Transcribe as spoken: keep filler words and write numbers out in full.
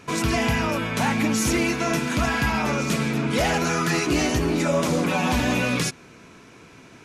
Down, I can see the clouds gathering in your eyes.